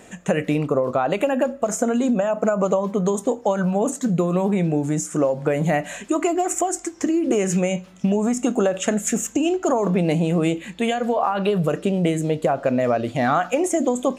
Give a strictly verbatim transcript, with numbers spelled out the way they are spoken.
Thirteen crore का। लेकिन अगर पर्सनली मैं अपना बताऊं तो दोस्तों ऑलमोस्ट दोनों ही मूवीज़ फ्लॉप गई हैं, क्योंकि अगर फर्स्ट थ्री डेज़ में मूवीज़ की कलेक्शन फिफ्टीन करोड़ भी नहीं हुई तो यार वो आगे वर्किंग डेज़ में क्या करने वाली हैं। हाँ, इनसे दोस्तों